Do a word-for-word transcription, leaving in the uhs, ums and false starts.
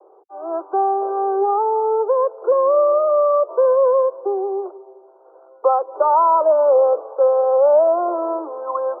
But darling, stay.